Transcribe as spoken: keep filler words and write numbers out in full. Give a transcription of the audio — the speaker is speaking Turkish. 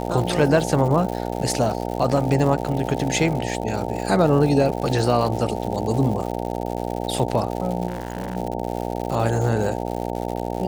kontrol edersem ama mesela adam benim hakkımda kötü bir şey mi düşünüyor abi? Hemen onu gider cezalandırırdım, anladın mı? Sopa. Aynen öyle.